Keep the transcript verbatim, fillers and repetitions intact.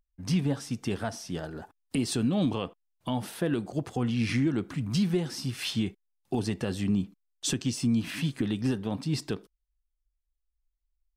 diversité raciale. Et ce nombre en fait le groupe religieux le plus diversifié aux États-Unis, ce qui signifie que l'Église adventiste